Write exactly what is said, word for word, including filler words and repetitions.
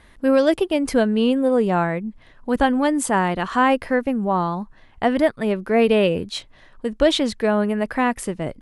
We were looking into a mean little yard, with on one side a high curving wall, evidently of great age, with bushes growing in the cracks of it.